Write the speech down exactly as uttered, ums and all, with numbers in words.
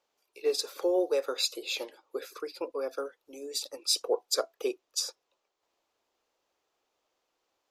It is a full weather station with frequent weather, news and sports updates.